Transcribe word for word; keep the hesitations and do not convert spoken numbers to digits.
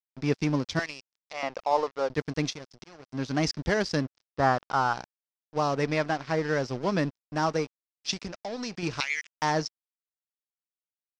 be a female attorney and all of the different things she has to deal with. And there's a nice comparison that uh, while they may have not hired her as a woman, now they she can only be hired as